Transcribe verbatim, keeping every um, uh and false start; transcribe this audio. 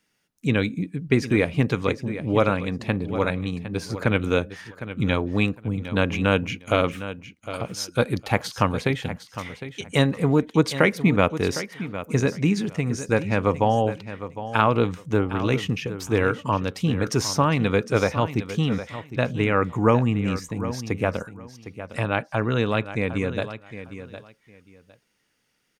you know, basically a hint of like what I intended, what I mean. This is kind of the, you know, wink, wink, nudge, nudge of uh, text conversation. And, and what what strikes me about this is that these are things that have evolved out of the relationships there on the team. It's a sign of it of a healthy team that they are growing these things together. And I, I really like the idea that